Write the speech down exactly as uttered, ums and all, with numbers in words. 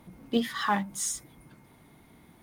Beef hearts.